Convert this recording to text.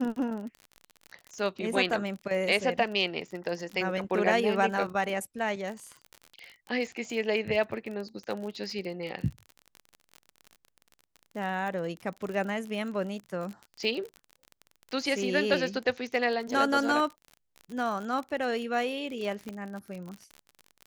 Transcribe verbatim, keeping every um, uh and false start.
Ujú. Sofi, Esa bueno, también puede esa ser también es. Entonces una tengo aventura y Capurganá y van a Cap... varias playas. Ay, es que sí es la idea porque nos gusta mucho sirenear. Claro, y Capurganá es bien bonito. ¿Sí? ¿Tú sí has ido? Entonces tú Sí. te fuiste en la lancha No, las no, dos horas. no, no, no, pero iba a ir y al final no fuimos.